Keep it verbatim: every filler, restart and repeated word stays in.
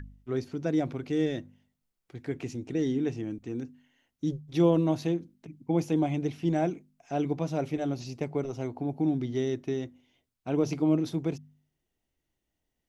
lo disfrutarían porque, pues creo que es increíble, ¿si me entiendes? Y yo no sé, tengo como esta imagen del final, algo pasaba al final, no sé si te acuerdas, algo como con un billete, algo así como súper